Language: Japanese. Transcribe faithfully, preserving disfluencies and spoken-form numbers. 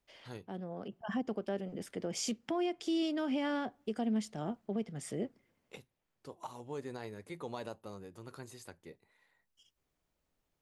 はい。あの、いっぱい入ったことあるんですけど、七宝焼きの部屋行かれました？覚えてます？えっと、あ、覚えてないな。結構前だったので、どんな感じでしたっけ？